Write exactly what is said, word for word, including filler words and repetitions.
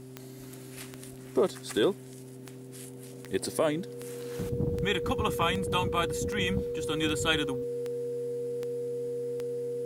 But still, it's a find. Made a couple of finds down by the stream, just on the other side of the